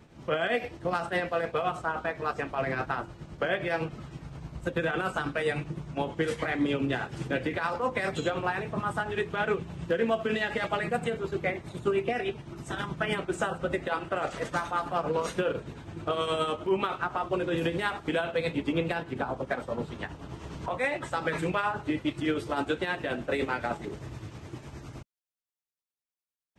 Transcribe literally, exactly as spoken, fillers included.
baik kelasnya yang paling bawah sampai kelas yang paling atas, baik yang sederhana sampai yang mobil premiumnya. Jadi AutoCare juga melayani pemasangan unit baru dari mobilnya yang paling kecil Suzuki Carry sampai yang besar seperti dump truck, excavator, loader, uh, bumak, apapun itu unitnya, bila pengen didinginkan juga AutoCare solusinya. Oke, sampai jumpa di video selanjutnya dan terima kasih.